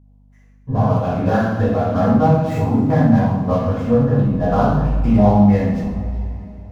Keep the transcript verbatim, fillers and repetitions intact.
La localidad de Las Maivas se ubica en la contorsión del litoral piauiense.